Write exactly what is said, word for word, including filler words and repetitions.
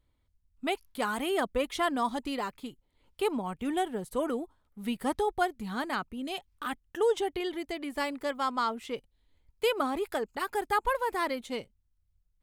મેં ક્યારેય અપેક્ષા નહોતી રાખી કે મોડ્યુલર રસોડું વિગતો પર ધ્યાન આપીને આટલું જટિલ રીતે ડિઝાઈન કરવામાં આવશે. તે મારી કલ્પના કરતાં પણ વધારે છે!